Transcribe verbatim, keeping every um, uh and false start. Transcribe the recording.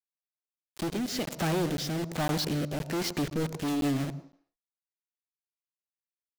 Didn't set fire to some files in the office before playing.